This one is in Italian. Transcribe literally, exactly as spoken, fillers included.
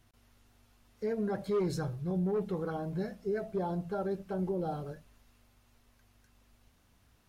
È una chiesa non molto grande e a pianta rettangolare.